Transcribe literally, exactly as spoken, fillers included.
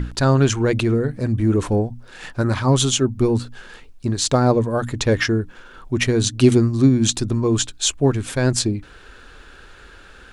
town is regular and beautiful, and the houses are built in a style of architecture which has given Luz to the most sportive fancy.